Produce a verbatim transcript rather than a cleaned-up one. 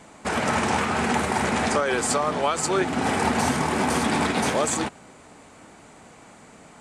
Tell you his son, Wesley. Wesley.